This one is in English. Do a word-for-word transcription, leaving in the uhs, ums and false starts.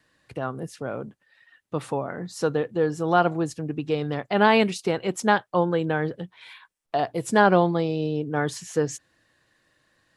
down this road before. So there, there's a lot of wisdom to be gained there. And I understand it's not only nar- uh, it's not only narcissists